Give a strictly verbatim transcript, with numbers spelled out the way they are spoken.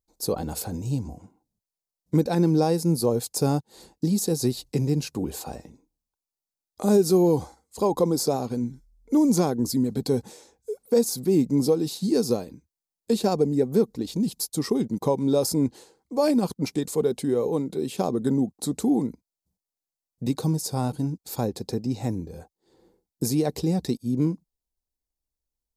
zu einer Vernehmung. Mit einem leisen Seufzer ließ er sich in den Stuhl fallen. »Also, Frau Kommissarin, nun sagen Sie mir bitte, weswegen soll ich hier sein? Ich habe mir wirklich nichts zu Schulden kommen lassen. Weihnachten steht vor der Tür und ich habe genug zu tun.« Die Kommissarin faltete die Hände. Sie erklärte ihm,